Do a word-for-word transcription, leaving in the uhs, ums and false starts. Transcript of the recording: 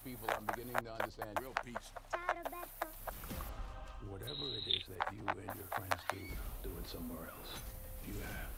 People, I'm beginning to understand real peace. Whatever it is that you and your friends do, do it somewhere else. You have